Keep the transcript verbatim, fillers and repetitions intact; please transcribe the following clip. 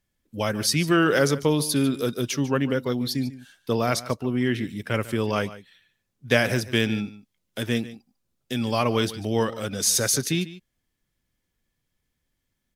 wide receiver as opposed to a, a true running back like we've seen the last couple of years. You, you kind of feel like that has been, I think, in a lot of ways more a necessity